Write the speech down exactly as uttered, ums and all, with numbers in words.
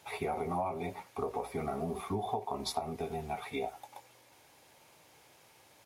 La energía renovable proporciona un flujo constante de energía.